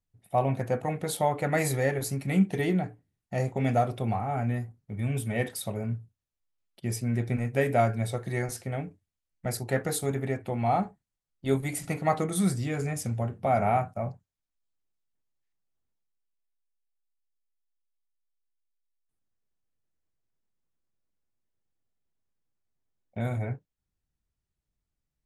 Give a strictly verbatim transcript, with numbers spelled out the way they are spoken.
Falam que até para um pessoal que é mais velho, assim, que nem treina, é recomendado tomar, né? Eu vi uns médicos falando que, assim, independente da idade, não é só criança que não, mas qualquer pessoa deveria tomar. E eu vi que você tem que tomar todos os dias, né? Você não pode parar, tal. Aham.